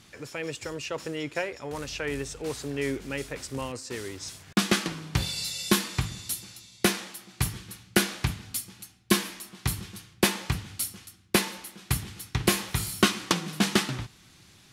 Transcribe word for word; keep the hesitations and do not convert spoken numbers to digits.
The famous drum shop in the U K, I want to show you this awesome new Mapex Mars series.